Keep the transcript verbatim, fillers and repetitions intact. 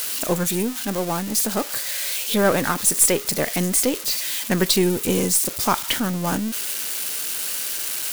overview. Number one is the hook, hero in opposite state to their end state. Number two is the plot turn one.